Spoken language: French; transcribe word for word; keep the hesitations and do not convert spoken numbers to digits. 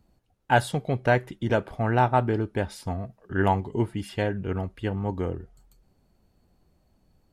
À son contact, il apprend l'arabe et le persan, langues officielles de l'Empire moghol.